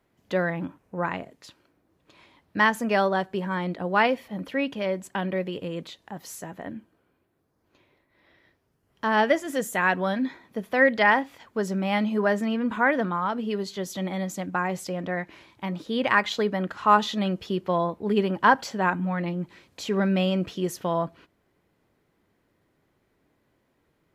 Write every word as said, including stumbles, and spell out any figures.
during riot. Massengale left behind a wife and three kids under the age of seven. Uh, this is a sad one. The third death was a man who wasn't even part of the mob. He was just an innocent bystander, and he'd actually been cautioning people leading up to that morning to remain peaceful.